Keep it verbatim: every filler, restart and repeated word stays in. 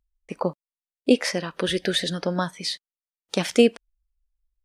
Δικό. Ήξερα πως ζητούσες να το μάθεις. Και αυτή είπε